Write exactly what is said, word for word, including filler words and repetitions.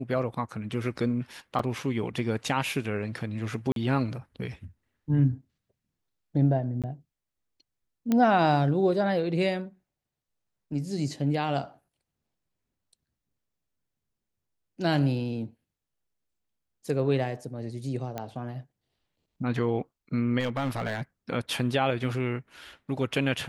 目标的话，可能就是跟大多数有这个家室的人肯定就是不一样的。对，嗯，明白明白。那如果将来有一天你自己成家了，那你这个未来怎么去计划打算呢？那就嗯没有办法了呀。呃，成家了就是，如果真的成